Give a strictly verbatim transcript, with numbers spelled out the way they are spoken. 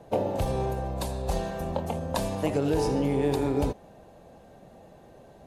think I'll listen to you.